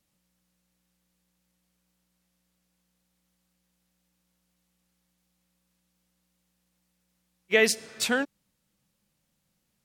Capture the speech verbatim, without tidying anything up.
You guys turn